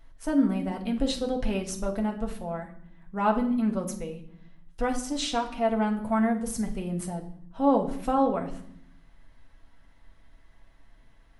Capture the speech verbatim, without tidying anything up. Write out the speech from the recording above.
Suddenly that impish little page spoken of before, Robin Ingoldsby, thrust his shock head around the corner of the smithy and said, "Ho, Falworth!"